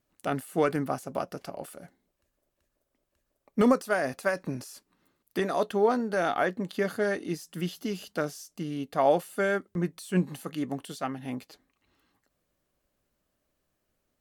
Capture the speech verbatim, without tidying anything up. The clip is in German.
dann vor dem Wasserbad der Taufe. Nummer zwei, zweitens. Den Autoren der alten Kirche ist wichtig, dass die Taufe mit Sündenvergebung zusammenhängt.